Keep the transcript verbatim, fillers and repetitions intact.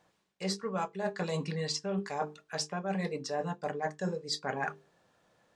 És probable que la inclinació del cap estava realitzada per l'acte de disparar.